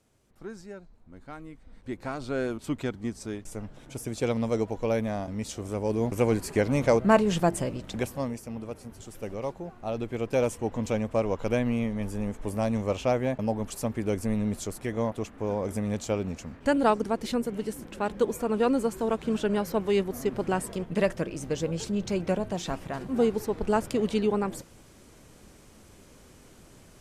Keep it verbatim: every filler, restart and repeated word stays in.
Fryzjer, mechanik, piekarze, cukiernicy. Jestem przedstawicielem nowego pokolenia mistrzów zawodu w zawodzie cukiernika. Mariusz Wacewicz. Gastronomem jestem od dwa tysiące szóstego roku, ale dopiero teraz po ukończeniu paru akademii, między innymi w Poznaniu, w Warszawie, mogłem przystąpić do egzaminu mistrzowskiego tuż po egzaminie trzyletniczym. Ten rok, dwa tysiące dwudziesty czwarty, ustanowiony został rokiem rzemiosła w województwie podlaskim. Dyrektor Izby Rzemieślniczej Dorota Szafran. Województwo podlaskie udzieliło nam